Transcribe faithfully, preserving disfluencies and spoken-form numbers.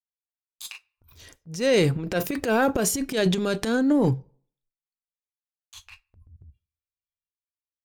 Je, mtafika hapa siku ya Jumatano?